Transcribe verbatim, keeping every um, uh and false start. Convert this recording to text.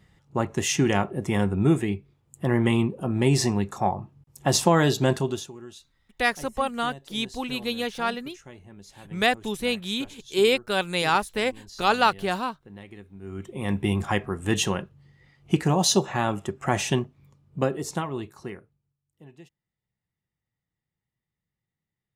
like the shootout at the end of the movie, and remain amazingly calm. As far as mental disorders, tax पर ना की भुल्ली गेइयां शालिनी? मैं तुसें गी एह् करने आस्तै कल आखेआ हा। The negative mood and being hypervigilant. He could also have depression, but it's not really clear. In addition